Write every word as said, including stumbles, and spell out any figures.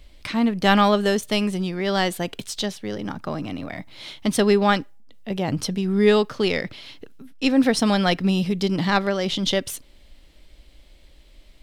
kind of done all of those things and you realize like it's just really not going anywhere. And so we want, again, to be real clear, even for someone like me who didn't have relationships,